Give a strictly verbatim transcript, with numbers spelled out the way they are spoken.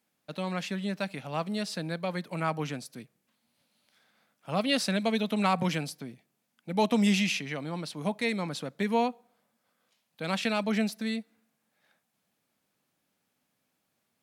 Já to mám v naší rodině taky. Hlavně se nebavit o náboženství. Hlavně se nebavit o tom náboženství. Nebo o tom Ježíši. Že jo? My máme svůj hokej, my máme své pivo. To je naše náboženství.